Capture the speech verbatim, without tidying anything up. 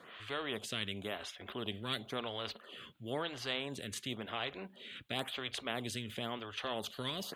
very exciting guests, including rock journalist Warren Zanes and Stephen Hayden, Backstreets Magazine founder Charles Cross,